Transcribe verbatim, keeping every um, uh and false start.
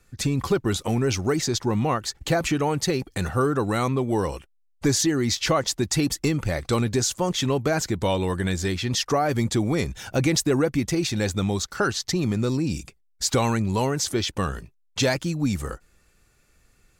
Teen Clippers owner's racist remarks captured on tape and heard around the world. The series charts the tape's impact on a dysfunctional basketball organization striving to win against their reputation as the most cursed team in the league. Starring Lawrence Fishburne, Jackie Weaver.